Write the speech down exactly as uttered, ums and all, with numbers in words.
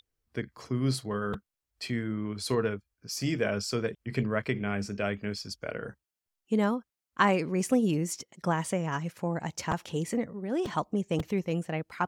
the clues were to sort of see that so that you can recognize the diagnosis better? You know, I recently used Glass A I for a tough case, and it really helped me think through things that I probably